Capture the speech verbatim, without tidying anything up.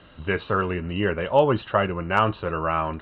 this early in the year. They always try to announce it around